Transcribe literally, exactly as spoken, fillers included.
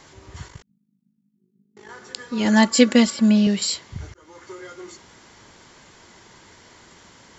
я на тебя смеюсь